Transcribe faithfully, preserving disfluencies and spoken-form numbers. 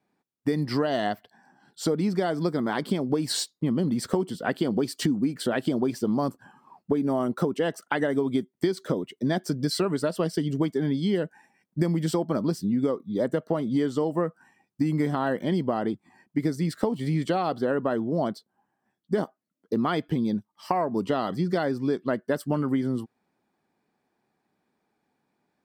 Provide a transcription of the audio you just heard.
then draft. So these guys looking at me, I can't waste, you know, remember these coaches, I can't waste two weeks or I can't waste a month waiting on Coach X. I got to go get this coach. And that's a disservice. That's why I say you just wait the end of the year. Then we just open up. Listen, you go at that point, year's over, then you can hire anybody because these coaches, these jobs that everybody wants, they're, in my opinion, horrible jobs. These guys live like that's one of the reasons